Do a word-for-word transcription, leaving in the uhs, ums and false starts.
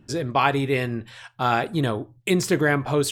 embodied in, uh, you know, Instagram posts